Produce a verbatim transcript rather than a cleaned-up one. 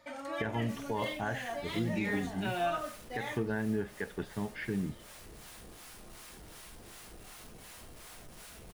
quarante-trois H rue des Gosiers, quatre-vingt-neuf quatre cents Cheny.